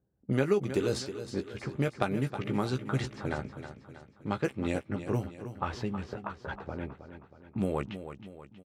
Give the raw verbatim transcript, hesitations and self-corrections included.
مےٚ لوٚگ دِلس مےٚ ژٕ چھُکھ مےٚ پننہِ کھُٹہِ منٛزٕ کٔڑِتھ ژھٕنان مگر نیرنہٕ برونٛہہ آسے مےٚ ژٕ اکھ کتھ ونٕنۍ موج